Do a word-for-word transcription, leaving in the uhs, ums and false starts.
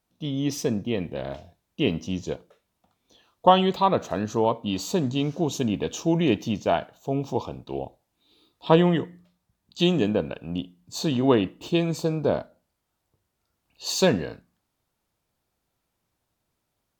第一圣殿的奠基者。关于他的传说比圣经故事里的粗略记载丰富很多。他拥有惊人的能力，是一位天生的圣人。